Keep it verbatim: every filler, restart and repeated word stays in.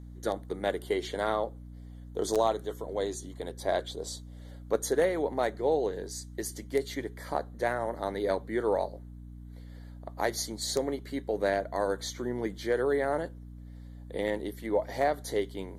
dump the medication out. There's a lot of different ways that you can attach this. But today what my goal is, is to get you to cut down on the albuterol. I've seen so many people that are extremely jittery on it, and if you have taken